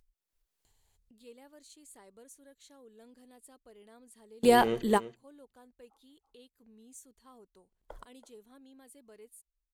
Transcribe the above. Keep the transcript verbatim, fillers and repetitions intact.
गेल्या वर्षी सायबर सुरक्षा उल्लंघनाचा परिणाम झालेल्या लाखो लोकांपैकी एक मी सुद्धा होतो. आणि जेव्हा मी माझे बरेच